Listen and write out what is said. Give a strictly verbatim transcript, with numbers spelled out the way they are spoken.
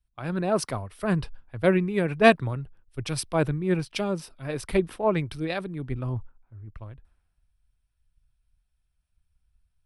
I am an Elscout, friend. I very near dead one, for just by the merest chance I escaped falling to the avenue below, I replied.